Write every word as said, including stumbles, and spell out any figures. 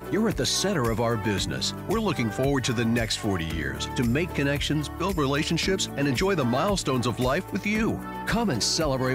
You're at the center of our business. We're looking forward to the next forty years to make connections, build relationships, and enjoy the milestones of life with you. Come and celebrate